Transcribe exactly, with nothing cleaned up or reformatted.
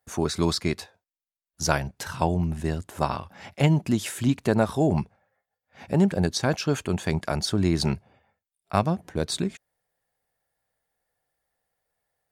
bevor es losgeht. Sein Traum wird wahr. Endlich fliegt er nach Rom. Er nimmt eine Zeitschrift und fängt an zu lesen. Aber plötzlich